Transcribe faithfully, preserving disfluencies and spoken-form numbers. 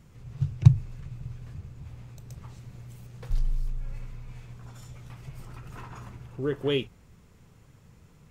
Rick, wait.